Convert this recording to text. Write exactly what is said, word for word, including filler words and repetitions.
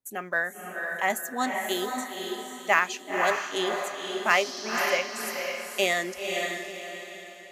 number S one eight dash one eight five three six and